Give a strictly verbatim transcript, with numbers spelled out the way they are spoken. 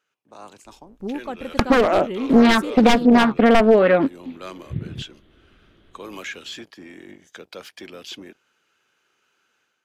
பூ கட்டுறதுக்காக ரெண்டு חיפשתי אחרי lavoro. היום למה בעצם? כל מה שעשיתי כתבתי לעצמי.